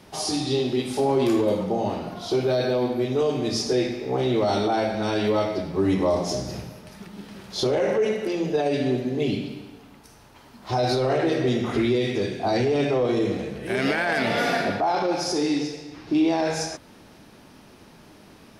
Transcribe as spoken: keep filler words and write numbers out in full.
Oxygen before you were born, so that there will be no mistake when you are alive. Now you have to breathe oxygen. So everything that you need has already been created. I hear no amen. Amen. The Bible says he has